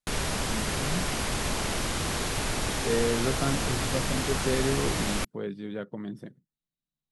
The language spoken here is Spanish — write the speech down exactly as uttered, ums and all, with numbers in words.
Es bastante, es bastante serio y pues yo ya comencé.